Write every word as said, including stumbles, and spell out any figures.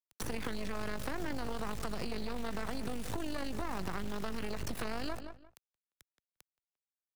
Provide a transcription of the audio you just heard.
تصريحا لجوهر اف ام أن الوضع القضائي اليوم بعيد كل البعد عن مظاهر الاحتفال.